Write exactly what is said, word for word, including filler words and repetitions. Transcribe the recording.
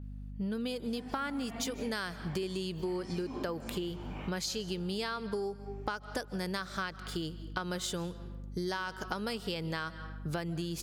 ꯅꯨꯃꯤꯠ ꯅꯤꯄꯥꯟꯅꯤ ꯆꯨꯞꯅ ꯗꯤꯜꯂꯤꯕꯨ ꯂꯨꯠ ꯇꯧꯈꯤ, ꯃꯁꯤꯒꯤ ꯃꯤꯌꯥꯝꯕꯨ ꯄꯥꯛꯇꯛꯅꯅ ꯍꯥꯠꯈꯤ ꯑꯃꯁꯨꯡ ꯂꯥꯈ ꯑꯃ ꯍꯦꯟꯅ ꯕꯟꯗꯤ